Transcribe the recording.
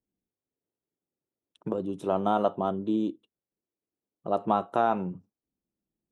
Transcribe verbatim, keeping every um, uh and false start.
Baju, celana, alat mandi, alat makan.